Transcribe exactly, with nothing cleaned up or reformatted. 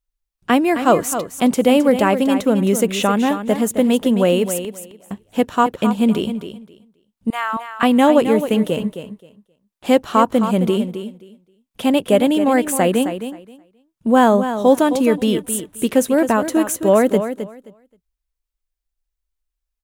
I'm your host, and today we're diving into a music genre that has been making waves, hip-hop in Hindi. Now, I know what you're thinking. Hip-hop in Hindi? Can it get any more exciting? Well, hold on to your beats, because we're about to explore the